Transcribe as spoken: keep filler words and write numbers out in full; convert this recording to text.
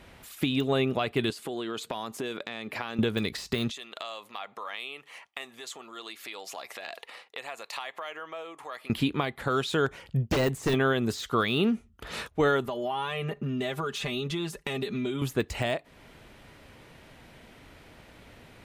feeling like it is fully responsive and kind of an extension of my brain, and this one really feels like that. It has a typewriter mode where I can keep my cursor dead center in the screen, where the line never changes and it moves the text